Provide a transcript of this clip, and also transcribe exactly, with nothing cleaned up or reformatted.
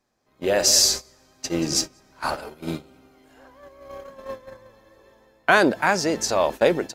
Yes, 'tis Halloween. And as it's our favourite